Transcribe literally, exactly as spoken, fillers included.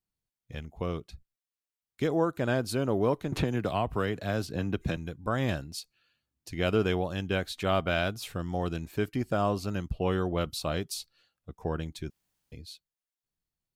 End quote. GetWork and Adzuna will continue to operate as independent brands. Together, they will index job ads from more than fifty thousand employer websites, according to the companies.